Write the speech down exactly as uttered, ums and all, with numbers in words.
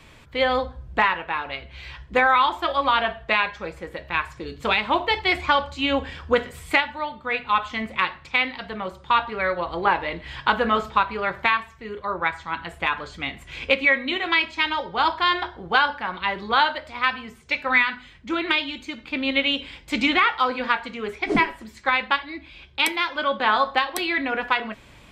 feel bad about it. There are also a lot of bad choices at fast food. So I hope that this helped you with several great options at ten of the most popular, well, eleven of the most popular fast food or restaurant establishments. If you're new to my channel, welcome, welcome. I'd love to have you stick around, join my YouTube community. To do that, all you have to do is hit that subscribe button and that little bell. That way you're notified when